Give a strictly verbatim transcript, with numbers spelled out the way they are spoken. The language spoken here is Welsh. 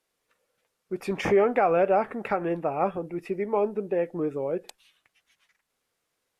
Wyt ti'n trio'n galed ac yn canu'n dda, ond dwyt ti ddim ond yn deg mlwydd oed.